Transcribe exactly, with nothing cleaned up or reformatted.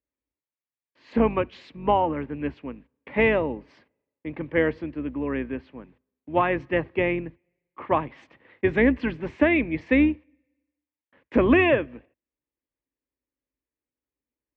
so much smaller than this one, pales in comparison to the glory of this one. Why is death gain? Christ. His answer is the same, you see? To live